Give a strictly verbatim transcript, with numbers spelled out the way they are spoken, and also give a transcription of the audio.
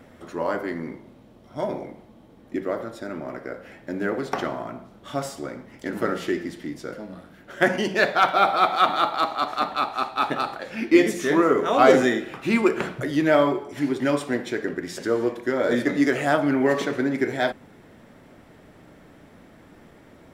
Driving home, you drive down Santa Monica, and there was John hustling in front of Shakey's Pizza. Come on. Yeah. It's true. How old was he? He would, you know, he was no spring chicken, but he still looked good. You could, you could have him in workshop, and then you could have